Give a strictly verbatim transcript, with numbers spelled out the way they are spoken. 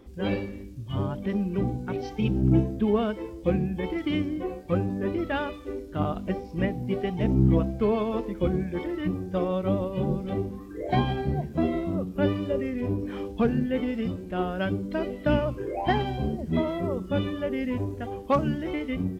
Var det nog att stiptua håller det det, håller det da Ka es med ditt näppråtå vi håller det det tarara Håller det det, håller det det tarata Håller det det, håller det det